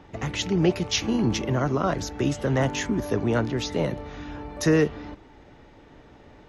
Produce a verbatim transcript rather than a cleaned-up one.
actually make a change in our lives based on that truth that we understand. To